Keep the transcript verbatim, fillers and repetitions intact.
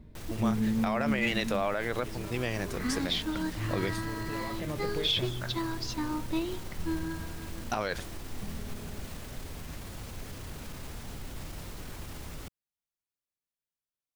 Uma. Ahora me viene todo, ahora que respondí me viene todo, excelente. Ok. Que no te puedes cansar. A ver.